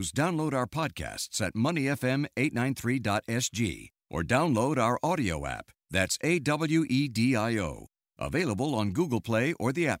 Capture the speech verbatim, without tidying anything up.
Download our podcasts at money f m eight nine three dot s g or download our audio app. That's A W E D I O. Available on Google Play or the App